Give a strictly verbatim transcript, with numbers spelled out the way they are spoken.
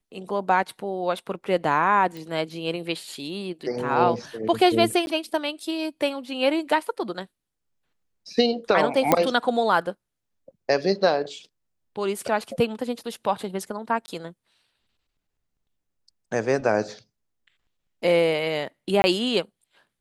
englobar, tipo, as propriedades, né? Dinheiro investido e Sim, tal. sim, Porque às vezes sim. tem gente também que tem o dinheiro e gasta tudo, né? Sim, Aí não então, tem mas fortuna acumulada. é verdade. Por isso que eu acho que tem muita gente do esporte, às vezes, que não tá aqui, né? É verdade. É, e aí.